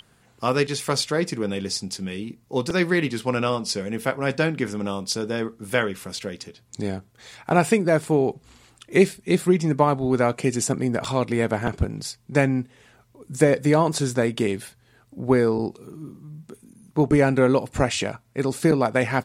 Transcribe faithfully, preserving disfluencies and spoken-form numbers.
Are they just frustrated when they listen to me? Or do they really just want an answer? And in fact, when I don't give them an answer, they're very frustrated. Yeah. And I think, therefore, if if reading the Bible with our kids is something that hardly ever happens, then the the answers they give will will be under a lot of pressure. It'll feel like they have